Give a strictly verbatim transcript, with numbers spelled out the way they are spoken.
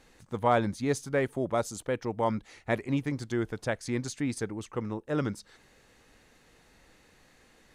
The violence yesterday, four buses petrol bombed, had anything to do with the taxi industry. He said it was criminal elements.